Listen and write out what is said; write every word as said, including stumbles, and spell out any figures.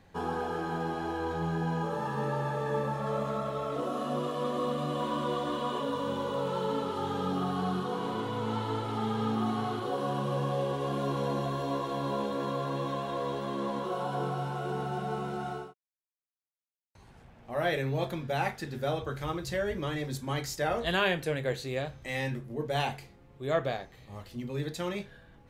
And welcome back to Developer Commentary. My name is Mike Stout. And I am Tony Garcia. And we're back. We are back. Oh, can you believe it, Tony?